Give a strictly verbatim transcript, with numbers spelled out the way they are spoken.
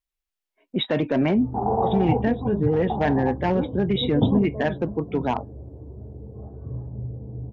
Històricament, els militars brasilers van heretar les tradicions militars de Portugal.